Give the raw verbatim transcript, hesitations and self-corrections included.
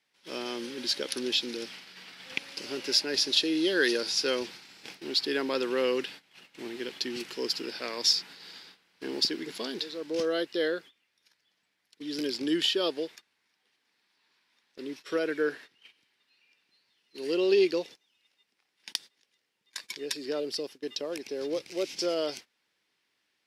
Um, we just got permission to, to hunt this nice and shady area, so I'm going to stay down by the road. I want to get up too close to the house, and we'll see what we can find. There's our boy right there, using his new shovel, a new Predator, the Little Eagle. I guess he's got himself a good target there. What what uh,